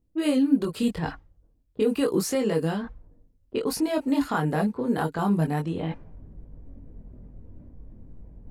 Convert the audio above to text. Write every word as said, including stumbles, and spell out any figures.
وہ علم دکھی تھا کیونکہ اسے لگا کہ اس نے اپنے خاندان کو ناکام بنا دیا ہے۔